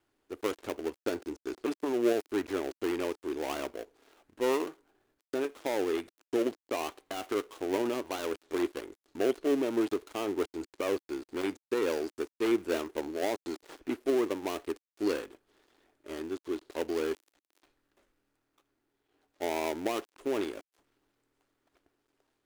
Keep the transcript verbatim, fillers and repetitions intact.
the first couple of sentences. But it's from the Wall Street Journal, so you know it's reliable. Burr, Senate colleagues sold stock after coronavirus briefing. Multiple members of Congress and spouses made sales that saved them from losses before the market slid. And this was published on March twentieth.